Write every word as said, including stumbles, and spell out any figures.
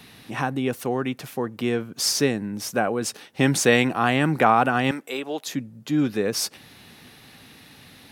He had the authority to forgive sins. That was him saying, I am God, I am able to do this.